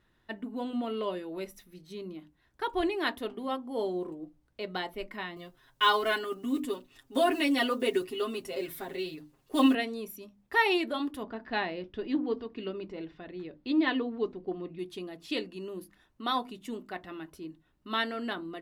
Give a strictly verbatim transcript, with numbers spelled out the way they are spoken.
maduong' moloyo West Virginia. Kapo ni ng'ato dwa goro e bathe kanyo, aorano duto borne nyalo bedo kilomita elfu ariyo. Kuom ranyisi, ka idho mtoka kae to iwuotho kilomita elfu ariyo, inyalo wuotho kuom odiechieng' achiel gi nus ma ok ichung' kata matin. Mano nam